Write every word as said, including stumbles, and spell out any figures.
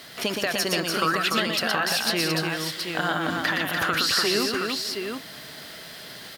I think that's an encouragement to us to um, kind of pursue